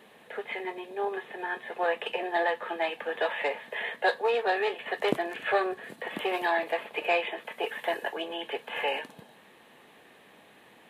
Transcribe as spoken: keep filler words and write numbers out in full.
put in an enormous amount of work in the local neighbourhood office, but we were really forbidden from pursuing our investigations to the extent that we needed to.